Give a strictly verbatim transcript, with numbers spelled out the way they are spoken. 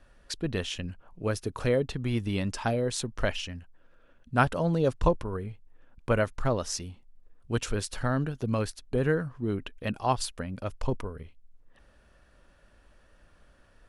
expedition was declared to be the entire suppression, not only of popery, but of prelacy, which was termed the most bitter root and offspring of popery.